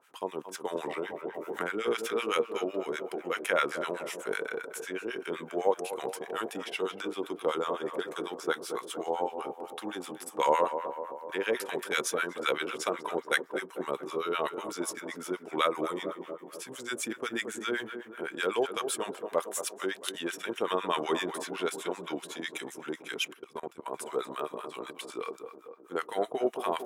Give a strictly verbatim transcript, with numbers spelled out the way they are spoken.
prendre un petit congé. Mais là, c'est le retour et pour l'occasion, je fais tirer une boîte qui contient un t-shirt, des autocollants et quelques autres accessoires euh, pour tous les auditeurs. Les règles sont très simples. Vous avez juste à me contacter pour me dire en quoi vous étiez déguisé pour l'Halloween. Si vous n'étiez pas déguisé, euh, il y a l'autre option pour participer qui est simplement de m'envoyer une suggestion de dossier que vous voulez que je présente éventuellement dans un épisode. Le concours prend